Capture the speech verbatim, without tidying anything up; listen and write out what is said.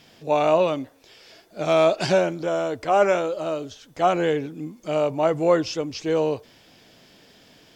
while, and uh, and uh, kind of, uh, kind of, uh, my voice, I'm still